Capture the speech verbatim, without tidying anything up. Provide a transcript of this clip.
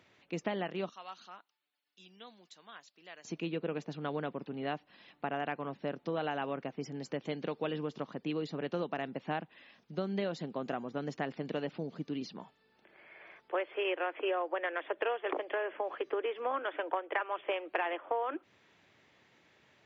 que está en la Rioja Baja y no mucho más, Pilar. Así que yo creo que esta es una buena oportunidad para dar a conocer toda la labor que hacéis en este centro, cuál es vuestro objetivo y, sobre todo, para empezar, ¿dónde os encontramos? ¿Dónde está el Centro de Fungiturismo? Pues sí, Rocío. Bueno, nosotros, el Centro de Fungiturismo, nos encontramos en Pradejón,